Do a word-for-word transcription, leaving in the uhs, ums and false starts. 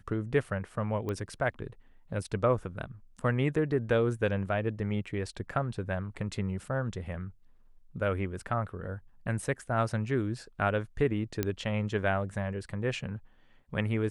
proved different from what was expected, as to both of them. For neither did those that invited Demetrius to come to them continue firm to him, though he was conqueror, and six thousand Jews, out of pity to the change of Alexander's condition, when he was